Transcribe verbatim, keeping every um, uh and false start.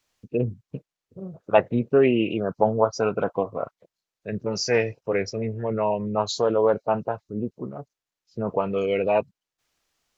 la quito y, y me pongo a hacer otra cosa. Entonces, por eso mismo no, no suelo ver tantas películas, sino cuando de verdad